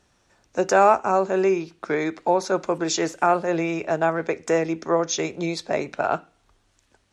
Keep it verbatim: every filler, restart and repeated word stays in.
The Dar Al-Ahli Group also publishes Al-Ahli, an Arabic daily broadsheet newspaper.